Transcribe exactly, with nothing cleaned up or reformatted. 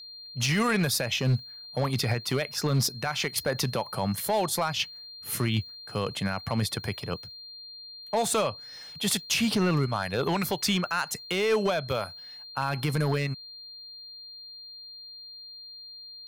During the session, I want you to head to excellence-expected.com forward slash free coaching. I promise to pick it up. Also, just a cheeky little reminder that the wonderful team at Aweber are giving away